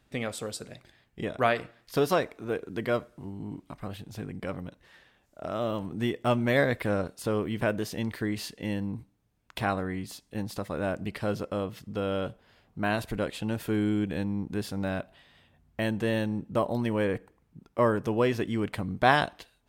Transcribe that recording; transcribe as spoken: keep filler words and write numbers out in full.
thing else the rest of the day. Yeah. Right. So it's like the the gov. Ooh, I probably shouldn't say the government. Um, the America. So you've had this increase in calories and stuff like that because of the mass production of food and this and that. And then the only way to, or the ways that you would combat